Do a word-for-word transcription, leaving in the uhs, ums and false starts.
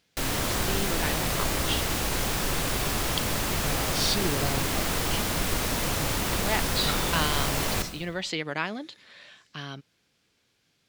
See what I've accomplished. Uh, see what I've accomplished. Correct. Um, it's the University of Rhode Island. Um,